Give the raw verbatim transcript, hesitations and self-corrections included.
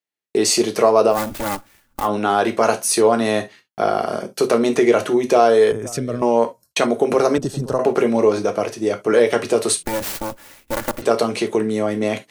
e si ritrova davanti a, a una riparazione uh, totalmente gratuita e sembrano, diciamo, comportamenti fin troppo premurosi da parte di Apple. È capitato spesso, era capitato anche col mio iMac,